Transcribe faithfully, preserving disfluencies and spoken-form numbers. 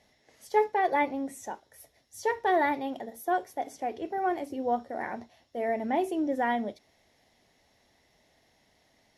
Struck by lightning socks. Struck by lightning are the socks that strike everyone as you walk around. They are an amazing design which